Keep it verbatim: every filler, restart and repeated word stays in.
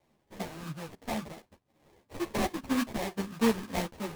and he had said that. He said things like he didn't like his